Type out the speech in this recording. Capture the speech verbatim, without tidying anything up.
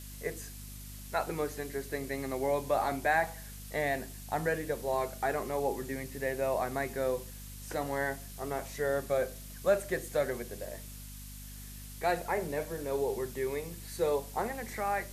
It's not the most interesting thing in the world, but I'm back and I'm ready to vlog. I don't know what we're doing today though. I might go somewhere, I'm not sure, but let's get started with the day. Guys, I never know what we're doing, so I'm gonna try